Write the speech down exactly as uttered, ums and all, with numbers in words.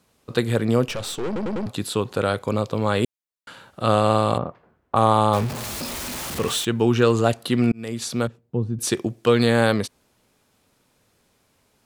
tak herního času, ti, co teda jako na to mají. Uh, a prostě bohužel zatím nejsme v pozici úplně,